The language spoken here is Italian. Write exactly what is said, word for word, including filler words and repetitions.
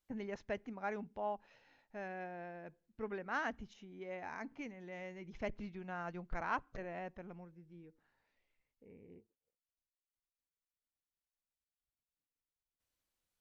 negli aspetti magari un po' eh, problematici e anche nelle- nei difetti di, una- di un carattere, eh, per l'amor di Dio. E-